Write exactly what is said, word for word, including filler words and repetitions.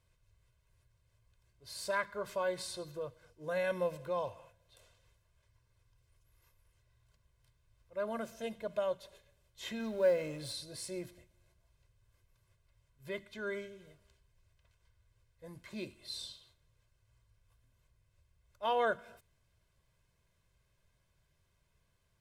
The sacrifice of the Lamb of God. But I want to think about two ways this evening. Victory and peace. Our